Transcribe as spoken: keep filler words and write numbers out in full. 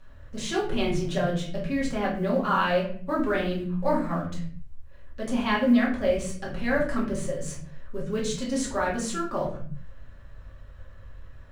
The chimpanzee judge appears to have no eye or brain or heart, but to have in their place a pair of compasses with which to describe a circle.